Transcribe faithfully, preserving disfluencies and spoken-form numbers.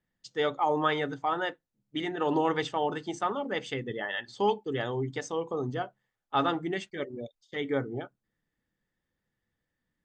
İşte yok Almanya'dır falan hep bilinir, o Norveç falan, oradaki insanlar da hep şeydir yani. Yani soğuktur yani, o ülke soğuk olunca adam güneş görmüyor, şey görmüyor.